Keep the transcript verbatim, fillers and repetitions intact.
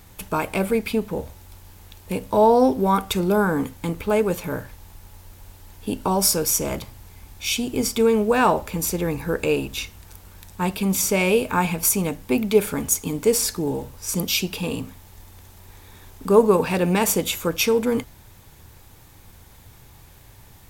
by every pupil. They all want to learn and play with her. He also said, "She is doing well considering her age. I can say I have seen a big difference in this school since she came." Gogo had a message for children